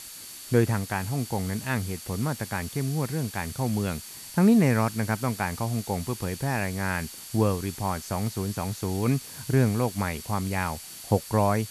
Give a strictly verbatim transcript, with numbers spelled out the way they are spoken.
โดยทางการฮ่องกงนั้นอ้างเหตุผลมาตรการเข้มงวดเรื่องการเข้าเมืองทั้งนี้ในรัฐนะครับต้องการเข้าฮ่องกงเพื่อเผยแพร่รายงาน World Report สองพันยี่สิบเรื่องโลกใหม่ความยาวหกร้อย